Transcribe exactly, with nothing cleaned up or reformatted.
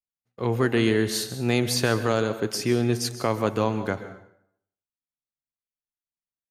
Over the years, name several of its units Cavadonga.